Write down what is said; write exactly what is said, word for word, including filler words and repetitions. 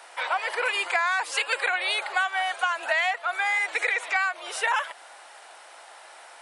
Mamy królika, wściekły królik, mamy pandę, mamy tygryska, misia.